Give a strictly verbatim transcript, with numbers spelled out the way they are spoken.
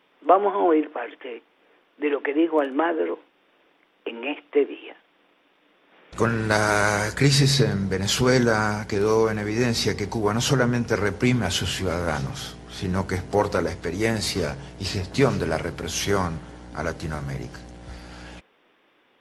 Vamos a oír parte de lo que dijo Almagro en este día. Con la crisis en Venezuela quedó en evidencia que Cuba no solamente reprime a sus ciudadanos, sino que exporta la experiencia y gestión de la represión a Latinoamérica.